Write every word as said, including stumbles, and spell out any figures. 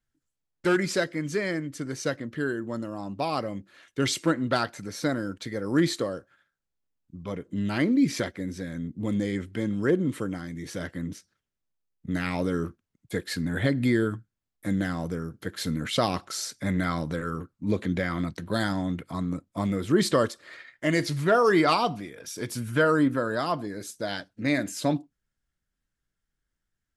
thirty seconds into the second period, when they're on bottom, they're sprinting back to the center to get a restart. But ninety seconds in, when they've been ridden for ninety seconds, now they're fixing their headgear, and now they're fixing their socks, and now they're looking down at the ground on the on those restarts. And it's very obvious. It's very, very obvious that, man, some